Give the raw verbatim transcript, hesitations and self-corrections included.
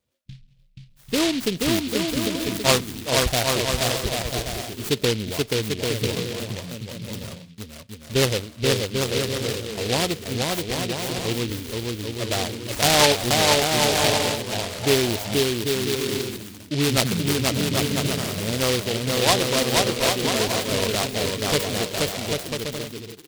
Films and films and films are are packaged. You sit there and you sit there and you sit there and you know there have there have there have a lot of a lot of lot of over the over the about how how various various we're not we're not we're not we're not I know there's a lot of a lot of about